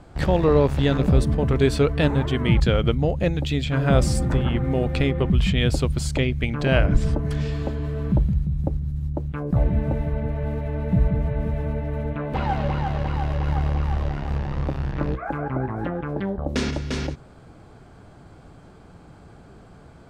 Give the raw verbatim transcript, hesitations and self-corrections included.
Color of Jennifer's portrait is her energy meter. The more energy she has, the more capable she is of escaping death.